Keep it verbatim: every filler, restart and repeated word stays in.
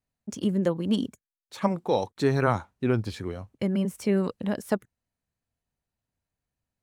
even though we need. 참고 억제해라 이런 뜻이고요. It means to you know, sup-